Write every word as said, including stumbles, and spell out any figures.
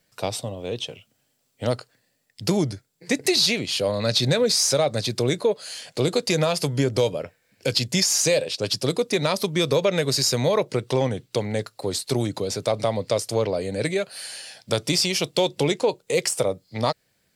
kasno na večer. I onak, dude, ti ti živiš, ono, znači nemoj srat, znači toliko, toliko ti je nastup bio dobar. Znači ti sereš, znači toliko ti je nastup bio dobar, nego si se morao prekloniti tom nekakvoj struji koja se tam, tamo ta stvorila i energija, da ti si išao to toliko ekstra na...